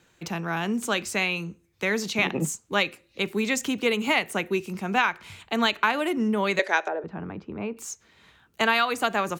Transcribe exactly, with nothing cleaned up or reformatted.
ten runs, like saying there's a chance. Mm-hmm. Like if we just keep getting hits, like we can come back. And like I would annoy the crap out of a ton of my teammates. And I always thought that was a